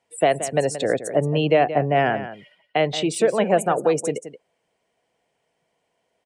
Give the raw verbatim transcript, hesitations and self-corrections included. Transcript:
defense minister. It's Anita Anand. And she certainly has not wasted